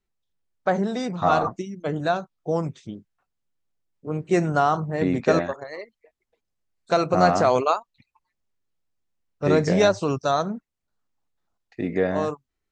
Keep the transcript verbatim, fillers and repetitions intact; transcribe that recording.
पहली हाँ भारतीय महिला कौन थी? उनके नाम है, ठीक है। विकल्प है, कल्पना हाँ चावला, ठीक है। रजिया सुल्तान, ठीक है। और